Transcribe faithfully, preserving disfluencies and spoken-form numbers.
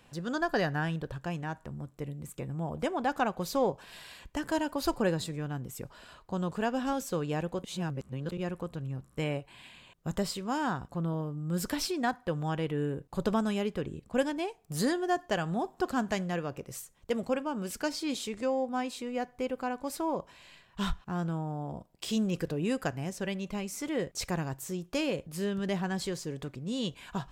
自分の中では難易度高いなって思ってるんですけれども、でもだからこそだからこそこれが修行なんですよ。このクラブハウスをやること、シアンベットの祈りをやることによって、私はこの難しいなって思われる言葉のやり取り、これがね、ズームだったらもっと簡単になるわけです。でもこれは難しい修行を毎週やっているからこそ、あ、あの筋肉というかね、それに対する力がついて、ズームで話をするときに、あ、